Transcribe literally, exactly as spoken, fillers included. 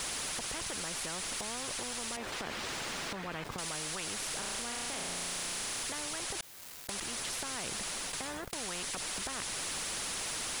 I patted myself all over my front, from what I call my waist up to my head. And I went around each side, and a little way up the back.